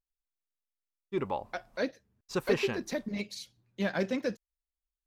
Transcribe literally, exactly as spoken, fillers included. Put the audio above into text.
suitable, I, I th- sufficient. I think the techniques, yeah, I think that